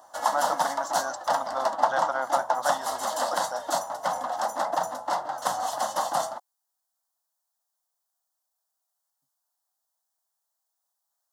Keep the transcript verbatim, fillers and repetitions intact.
मैं कंपनी में सजेस्ट मतलब रेफर रेफर कर रहा, ये तो कुछ हो सकता है।